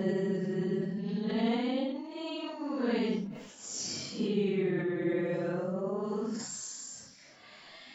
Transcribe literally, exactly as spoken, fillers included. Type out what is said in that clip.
materials